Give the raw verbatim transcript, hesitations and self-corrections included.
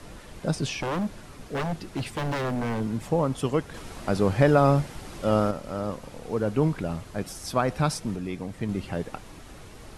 Das ist schön und ich finde ein Vor und Zurück, also heller äh, oder dunkler als zwei Tastenbelegung finde ich halt